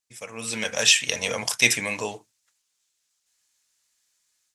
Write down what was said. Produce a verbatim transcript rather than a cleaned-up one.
فالرز ما يبقاش يعني يبقى مختفي من جوّه.